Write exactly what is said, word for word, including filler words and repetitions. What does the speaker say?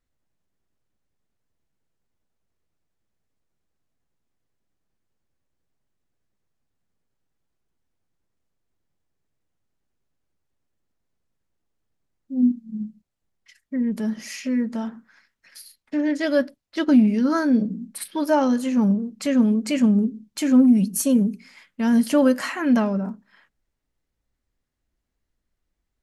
嗯，是的，是的，就是这个这个舆论塑造的这种这种这种这种语境，然后周围看到的。